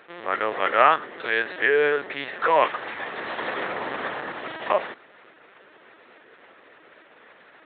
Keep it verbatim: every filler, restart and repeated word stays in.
Uwaga, uwaga, to jest wielki skok. Hop.